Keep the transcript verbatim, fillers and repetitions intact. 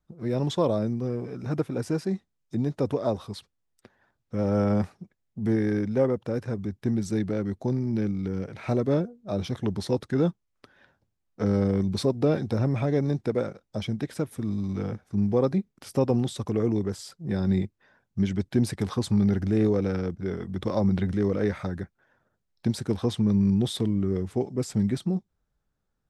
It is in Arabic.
يعني مصارعة، إن الهدف الأساسي إن أنت توقع الخصم. ف باللعبة بتاعتها بتتم ازاي بقى؟ بيكون ال- الحلبة على شكل بساط كده. آه، البساط ده انت اهم حاجة ان انت بقى عشان تكسب في ال- في المباراة دي بتستخدم نصك العلوي بس، يعني مش بتمسك الخصم من رجليه ولا ب- بتوقعه من رجليه ولا اي حاجة. تمسك الخصم من نص اللي فوق بس من جسمه،